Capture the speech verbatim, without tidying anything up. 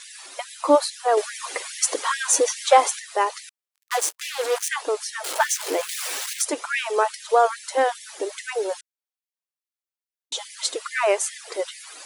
There was cause for their work. Mister Palliser suggested that, as they had been settled so pleasantly, Mister Grey might as well return with them to England. Mister Grey assented.